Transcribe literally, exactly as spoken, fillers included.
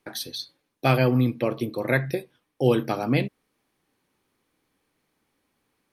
taxes, paga un import incorrecte o el pagament